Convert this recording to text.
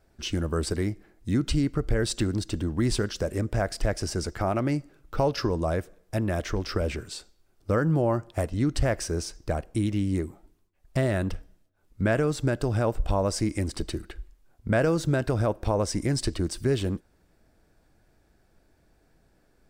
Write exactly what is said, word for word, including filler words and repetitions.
University, U T prepares students to do research that impacts Texas's economy, cultural life, and natural treasures. Learn more at u texas dot e d u. And Meadows Mental Health Policy Institute. Meadows Mental Health Policy Institute's vision